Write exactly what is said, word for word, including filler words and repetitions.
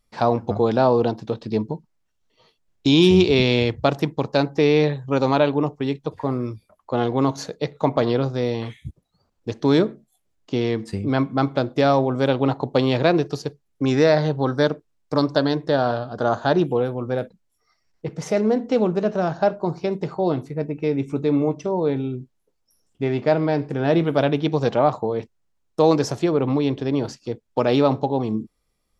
dejado un poco de lado durante todo este tiempo. Y Sí. eh, parte importante es retomar algunos proyectos con, con algunos ex compañeros de, de estudio que Sí. me han, me han planteado volver a algunas compañías grandes. Entonces, mi idea es volver prontamente a, a trabajar y poder volver a, especialmente volver a trabajar con gente joven. Fíjate que disfruté mucho el dedicarme a entrenar y preparar equipos de trabajo. Es todo un desafío, pero es muy entretenido. Así que por ahí va un poco mi,